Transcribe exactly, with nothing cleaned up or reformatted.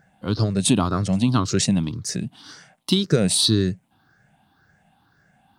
儿童的治疗当中经常出现的名词。第一个是